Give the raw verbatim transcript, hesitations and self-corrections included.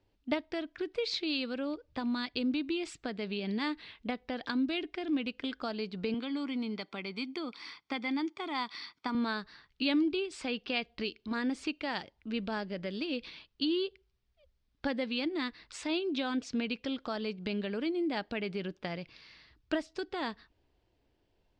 Doctor ಕೃತಿಶ್ರೀಯವರು ತಮ್ಮ M B B S ಪದವಿಯನ್ನು doctor Ambedkar medical college ಬೆಂಗಳೂರಿನಿಂದ ಪಡೆದಿದ್ದು, ತದನಂತರ ತಮ್ಮ ಎಂ ಡಿ ಸೈಕ್ಯಾಟ್ರಿ ಮಾನಸಿಕ ವಿಭಾಗದಲ್ಲಿ ಈ ಪದವಿಯನ್ನು ಸೈಂಟ್ ಜಾನ್ಸ್ ಮೆಡಿಕಲ್ ಕಾಲೇಜ್ ಬೆಂಗಳೂರಿನಿಂದ ಪಡೆದಿರುತ್ತಾರೆ. ಪ್ರಸ್ತುತ